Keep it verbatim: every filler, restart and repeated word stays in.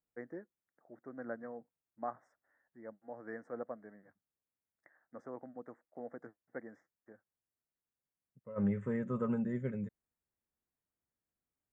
veinte, justo en el año más, digamos, denso de la pandemia. No sé vos cómo, te- cómo fue tu experiencia. Para mí fue totalmente diferente.